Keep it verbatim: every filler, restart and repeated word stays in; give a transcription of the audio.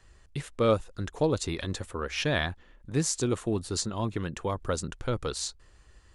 If birth and quality enter for a share, this still affords us an argument to our present purpose.